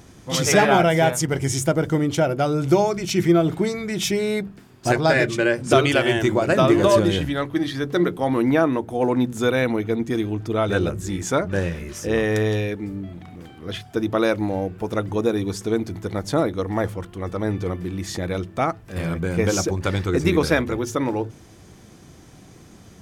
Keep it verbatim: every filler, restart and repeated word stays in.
Ci siamo ragazzi, ragazzi perché si sta per cominciare dal dodici fino al quindici settembre duemilaventiquattro. Dal dodici fino al quindici settembre, come ogni anno, colonizzeremo i cantieri culturali della Zisa. E la città di Palermo potrà godere di questo evento internazionale che ormai fortunatamente è una bellissima realtà. È un eh, bel se- appuntamento che e si dico rivede. Sempre, quest'anno lo